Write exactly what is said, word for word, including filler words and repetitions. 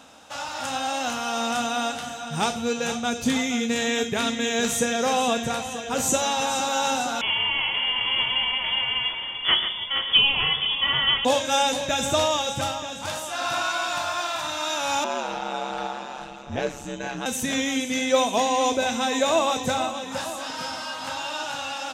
حبل متین دم صراط حسن مقدسات حسن حسینی و آب حیات